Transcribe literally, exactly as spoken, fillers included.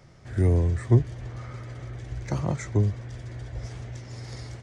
热说，炸说。